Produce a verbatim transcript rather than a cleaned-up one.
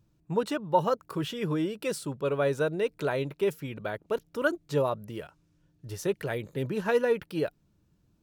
मुझे बहुत खुशी हुई कि सुपरवाइज़र ने क्लाइंट के फ़ीडबैक पर तुरंत जवाब दिया, जिसे क्लाइंट ने भी हाइलाइट किया।